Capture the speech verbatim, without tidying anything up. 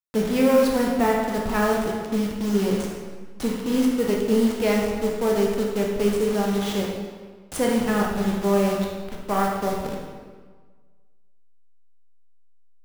The heroes went back to the palace of King Pelias to feast with the king's guests before they took their places on the ship, setting out on a voyage to far Colchis.